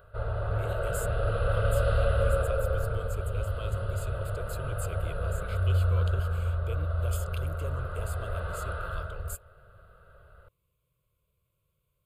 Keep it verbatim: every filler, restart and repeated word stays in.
Mehr Essen und Anziehen. Diesen Satz müssen wir uns jetzt erstmal so ein bisschen auf der Zunge zergehen lassen, sprichwörtlich, denn das klingt ja nun erstmal ein bisschen paradox.